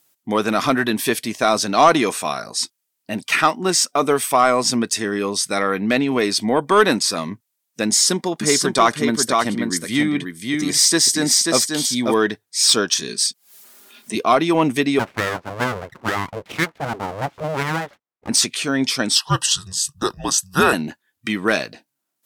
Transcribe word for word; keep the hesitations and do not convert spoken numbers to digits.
more than one hundred fifty thousand audio files, and countless other files and materials that are in many ways more burdensome than simple paper simple documents, paper that, documents can that can be reviewed with the assistance, the assistance of keyword of searches. The audio and video and securing transcriptions that must then be read.